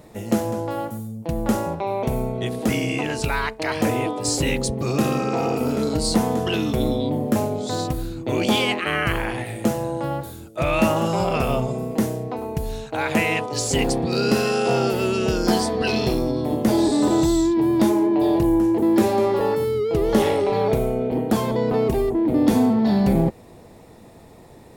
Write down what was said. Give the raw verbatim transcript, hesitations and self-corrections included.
It feels like I have the sex buzz blues. Oh yeah, I, oh, I have the sex buzz blues.